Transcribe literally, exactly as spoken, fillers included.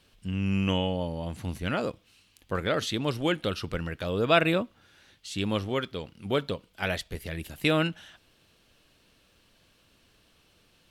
no han funcionado. Porque claro, si hemos vuelto al supermercado de barrio, si hemos vuelto, vuelto a la especialización,